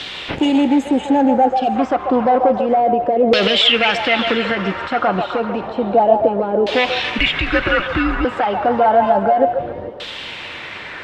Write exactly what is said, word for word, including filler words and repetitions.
पीलीभीत सूचना विभाग छब्बीस अक्टूबर को जिला अधिकारी वैभव श्रीवास्तव एवं पुलिस अधीक्षक अभिषेक दीक्षित द्वारा त्योहारों को दृष्टिगत रखते हुए साइकिल द्वारा नगर